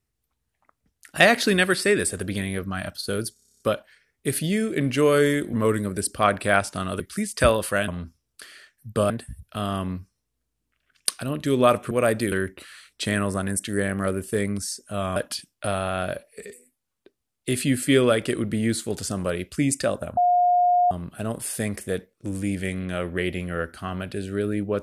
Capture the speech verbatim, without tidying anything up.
I actually never say this at the beginning of my episodes, but if you enjoy promoting of this podcast on other, please tell a friend. Um, but um, I don't do a lot of what I do. There are channels on Instagram or other things. Uh, but uh, if you feel like it would be useful to somebody, please tell them. Um, I don't think that leaving a rating or a comment is really what